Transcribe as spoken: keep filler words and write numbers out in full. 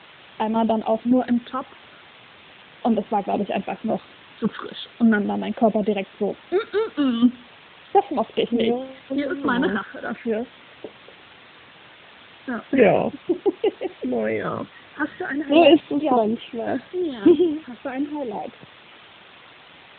einmal dann auch nur im Top und es war, glaube ich, einfach noch zu frisch. Und dann war mein Körper direkt so, mm, mm, mm. Das mochte ich nicht. Hier ist meine Rache dafür. Ja. Ja. Naja. Hast du ein Highlight? So ist es manchmal. Ja. Hast du ein Highlight?